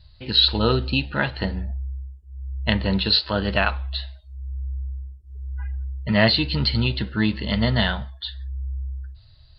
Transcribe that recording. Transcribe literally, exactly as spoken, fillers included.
Take a slow, deep breath in, and then just let it out. And as you continue to breathe in and out,